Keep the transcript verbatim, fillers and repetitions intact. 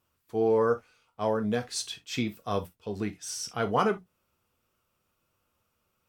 for our next chief of police. I want to